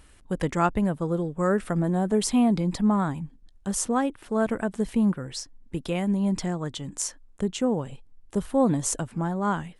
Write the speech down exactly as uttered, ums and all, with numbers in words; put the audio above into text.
with the dropping of a little word from another's hand into mine, a slight flutter of the fingers, began the intelligence, the joy, the fullness of my life.